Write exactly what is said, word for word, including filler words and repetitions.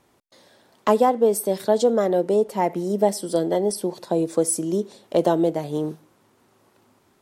اگر به استخراج منابع طبیعی و سوزاندن سوختهای فسیلی ادامه دهیم